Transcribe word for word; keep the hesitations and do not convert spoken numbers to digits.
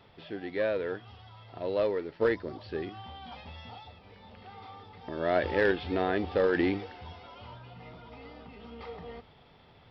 together, I'll lower the frequency. Alright, here's nine thirty.